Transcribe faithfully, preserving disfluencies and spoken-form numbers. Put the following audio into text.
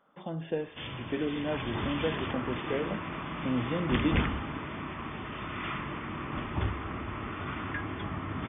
trente-six du pèlerinage de Saint-Jacques-de-Compostelle, on vient de Béziers.